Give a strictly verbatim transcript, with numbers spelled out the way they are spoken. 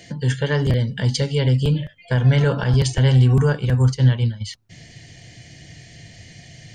Euskaraldiaren aitzakiarekin Karmelo Ayestaren liburua irakurtzen ari naiz.